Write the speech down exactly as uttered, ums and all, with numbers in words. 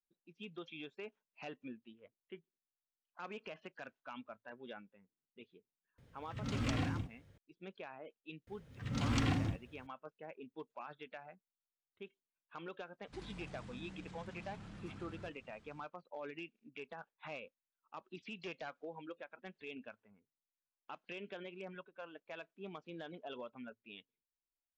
इसी दो चीज़ों से हेल्प मिलती है, ठीक? अब ये कैसे कर काम करता है वो जानते हैं। देखिए, हमारे पास एक डायग्राम है, इसमें क्या है इनपुट पास डेटा है। देखिए हमारे पास क्या है इनपुट पास डेटा है, ठीक? हम लोग क्या करते हैं उसी डेटा को ये गिट कौन-सा डेटा है हिस्टोरिकल डेटा है कि हमारे पास ऑलरेडी डेटा है। अब इसी डेटा को हम लोग क्या करते हैं ट्रेन करते हैं। अब ट्रेन करने के लिए हम लोग के कर क्या लगती है मशीन लर्निंग एल्गोरिथम लगती हैं।